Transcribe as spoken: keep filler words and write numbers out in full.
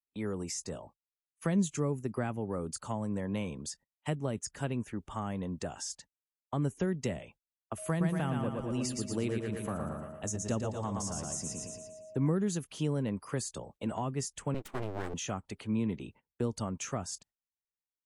eerily still. Friends drove the gravel roads calling their names, headlights cutting through pine and dust. On the third day, a friend, friend found what police would later confirm as a double homicide scene. The murders of Keelan and Crystal in August twenty twenty-one shocked a community built on trust